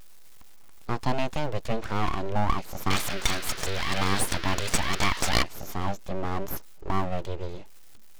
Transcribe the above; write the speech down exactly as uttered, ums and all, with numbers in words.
Alternating between high and low exercise intensity allows the body to adapt to exercise demands more readily.